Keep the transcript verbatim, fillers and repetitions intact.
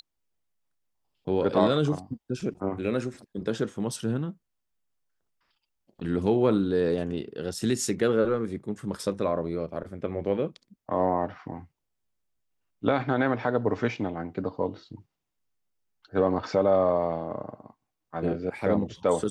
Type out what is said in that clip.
هو اللي انا قطع شفته اه منتشر اه اللي انا شفته منتشر في مصر هنا، اللي هو اللي يعني غسيل السجاد غالبا بيكون في مغسلة العربيات. عارف انت الموضوع ده؟ اه عارفه. لا احنا هنعمل حاجة بروفيشنال عن كده خالص، هتبقى مغسلة على ذات حاجة مستوى. متخصصة